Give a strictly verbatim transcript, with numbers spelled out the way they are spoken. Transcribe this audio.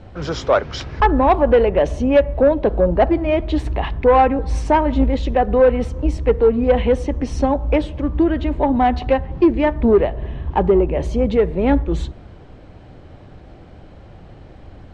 históricos. A nova delegacia conta com gabinetes, cartório, sala de investigadores, inspetoria, recepção, estrutura de informática e viatura. A delegacia de eventos